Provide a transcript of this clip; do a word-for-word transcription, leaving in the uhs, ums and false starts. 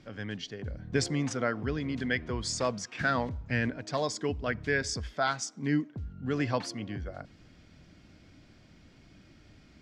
of image data. This means that I really need to make those subs count, and a telescope like this, a fast Newt, really helps me do that.